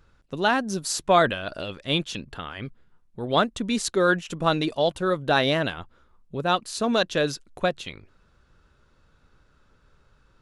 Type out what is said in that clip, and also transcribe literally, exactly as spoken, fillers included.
The lads of Sparta of ancient time were wont to be scourged upon the altar of Diana without so much as quenching.